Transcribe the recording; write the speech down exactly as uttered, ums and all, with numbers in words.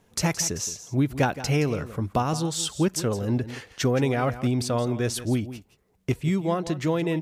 Texas, we've got Taylor from Basel, Switzerland, joining our theme song this week. If you want to join in